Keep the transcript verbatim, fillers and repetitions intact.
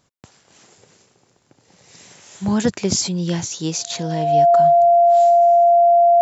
может ли свинья съесть человека